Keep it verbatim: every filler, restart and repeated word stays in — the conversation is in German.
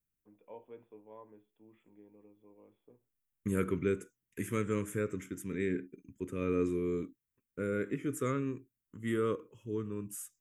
Und auch wenn es so warm ist, duschen gehen oder so, weißt du? Ja, komplett. Ich meine, wenn man fährt, dann schwitzt man eh brutal. Also, äh, ich würde sagen, wir holen uns